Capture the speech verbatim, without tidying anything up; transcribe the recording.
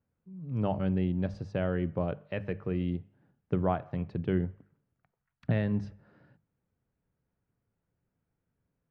not only necessary, but ethically the right thing to do. And